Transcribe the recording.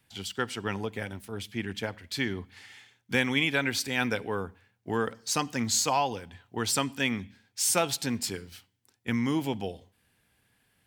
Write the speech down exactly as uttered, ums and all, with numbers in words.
of Scripture we're going to look at in First Peter chapter two, then we need to understand that we're, we're something solid, we're something substantive, immovable.